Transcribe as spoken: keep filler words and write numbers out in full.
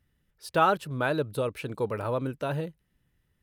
Starch malabsorption को बढ़ावा मिलता है।